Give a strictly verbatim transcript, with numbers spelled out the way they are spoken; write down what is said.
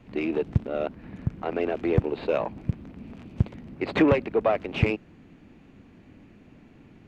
that uh, I may not be able to sell. It's too late to go back and change.